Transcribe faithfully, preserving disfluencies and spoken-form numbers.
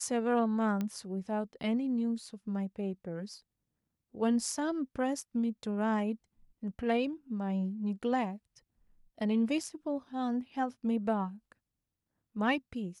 several months without any news of my papers, when some pressed me to write and blame my neglect, an invisible hand held me back. My peace